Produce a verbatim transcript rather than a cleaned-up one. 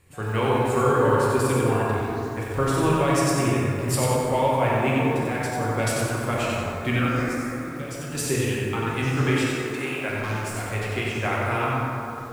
For no inferred or explicit warranty. If personal advice is needed, consult a qualified legal tax or investment professional. Do not base investment decision on the information contained on money stock education dot com